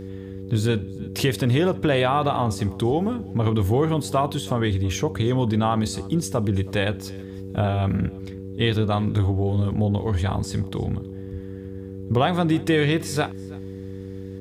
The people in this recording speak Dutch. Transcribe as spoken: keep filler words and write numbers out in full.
Dus het geeft een hele pleiade aan symptomen, maar op de voorgrond staat dus vanwege die shock hemodynamische instabiliteit um, eerder dan de gewone mono-orgaansymptomen. Het belang van die theoretische